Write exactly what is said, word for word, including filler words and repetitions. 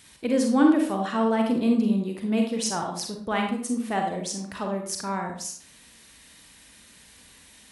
It is wonderful how like an Indian you can make yourselves with blankets and feathers and colored scarves.